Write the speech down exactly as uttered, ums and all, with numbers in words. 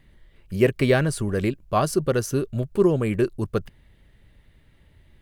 இயற்கையான சூழலில் பாசுபரசு முப்புரோமைடு உற்பத்தி